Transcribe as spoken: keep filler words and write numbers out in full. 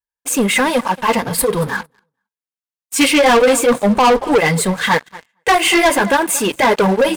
微信商业化发展的速度呢？其实呀，微信红包固然凶悍，但是要想当起带动微